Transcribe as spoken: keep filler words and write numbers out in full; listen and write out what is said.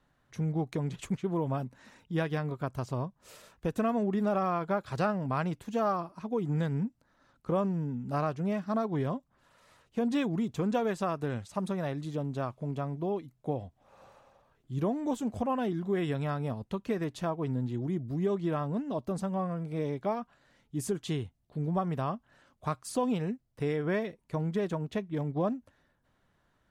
중국 경제 중심으로만 이야기한 것 같아서 베트남은 우리나라가 가장 많이 투자하고 있는 그런 나라 중에 하나고요. 현재 우리 전자회사들 삼성이나 엘지전자 공장도 있고 이런 곳은 코로나십구의 영향에 어떻게 대처하고 있는지 우리 무역이랑은 어떤 상관관계가 있을지 궁금합니다. 곽성일 대외경제정책연구원